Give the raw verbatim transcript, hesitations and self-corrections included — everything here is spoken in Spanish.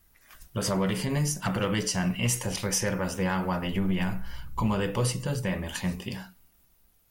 Los aborígenes aprovechan estas reservas de agua de lluvia como depósitos de emergencia.